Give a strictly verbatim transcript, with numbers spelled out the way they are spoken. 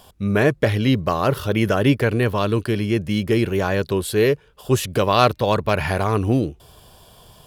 میں پہلی بار خریداری کرنے والوں کے لیے دی گئی رعایتوں سے خوشگوار طور پر حیران ہوں۔